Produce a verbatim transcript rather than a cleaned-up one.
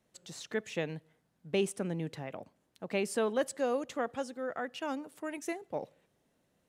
description based on the new title. Okay, so let's go to our Puzzle Guru Art Chung for an example.